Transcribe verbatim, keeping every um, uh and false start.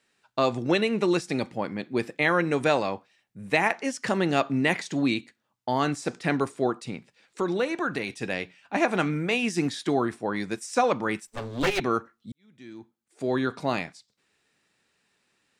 of winning the listing appointment with Aaron Novello, that is coming up next week on September fourteenth. For Labor Day today, I have an amazing story for you that celebrates the labor you do for your clients.